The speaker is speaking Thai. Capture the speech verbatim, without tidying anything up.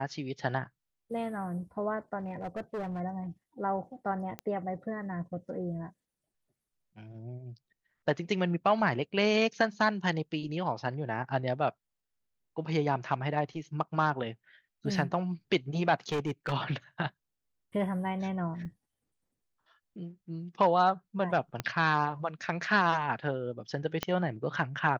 ชีวิตฉันอะแน่นอนเพราะว่าตอนเนี้ยเราก็เตรียมไว้แล้วไงเราตอนเนี้ยเตรียมไว้เพื่ออนาคตตัวเองละอืมแต่จริงๆมันมีเป้าหมายเล็กๆสั้นๆภายในปีนี้ของฉันอยู่นะอันเนี้ยแบบกูพยายามทำให้ได้ที่มากๆเลยคือืมอฉันต้องปิดหนี้บัตรเครดิตก่อน เธอทำได้แน่นอนอืมอืมเพราะว่ามันแบบใช่มันคามันค้างคาอะเธอแบบฉันจะไปเที่ยวไหนมันก็ค้างคา